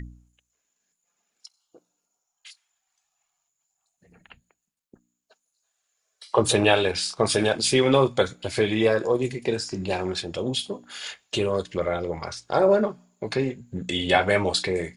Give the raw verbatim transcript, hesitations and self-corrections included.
Con señales, con señales. Sí, uno pre- preferiría, oye, ¿qué crees que ya no me siento a gusto? Quiero explorar algo más. Ah, bueno, ok. Y ya vemos qué,